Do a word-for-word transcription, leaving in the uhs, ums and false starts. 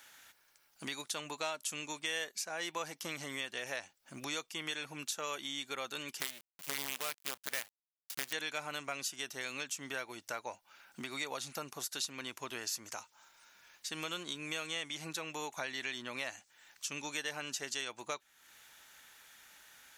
미국 정부가 중국의 사이버 해킹 행위에 대해 무역 기밀을 훔쳐 이익을 얻은 개인, 개인과 기업들에 제재를 가하는 방식의 대응을 준비하고 있다고 미국의 워싱턴 포스트 신문이 보도했습니다. 신문은 익명의 미 행정부 관리를 인용해 중국에 대한 제재 여부가